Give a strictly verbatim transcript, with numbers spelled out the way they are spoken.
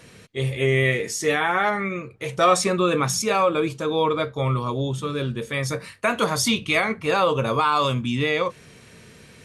Eh, eh, se han estado haciendo demasiado la vista gorda con los abusos del defensa. Tanto es así que han quedado grabados en video